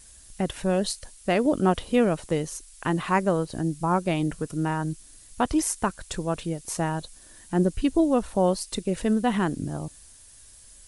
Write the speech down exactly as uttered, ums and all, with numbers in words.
At first they would not hear of this, and haggled and bargained with the man, but he stuck to what he had said, and the people were forced to give him the hand-mill.